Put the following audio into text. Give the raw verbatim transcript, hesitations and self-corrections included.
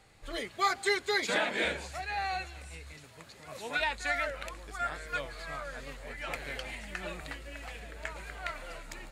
Three, one, two, three. Champions. What we got, Trigger? It's not. No, it's not. I look for it.